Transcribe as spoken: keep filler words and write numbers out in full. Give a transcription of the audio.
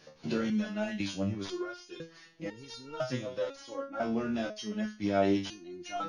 during the nineties when he was arrested, and he's nothing of that sort. And I learned that through an F B I agent named John